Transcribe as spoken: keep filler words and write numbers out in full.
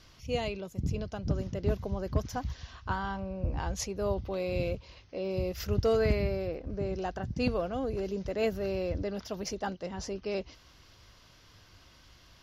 y los destinos tanto de interior como de costa han, han sido pues eh, fruto de, del atractivo, ¿no? y del interés de, de nuestros visitantes, así que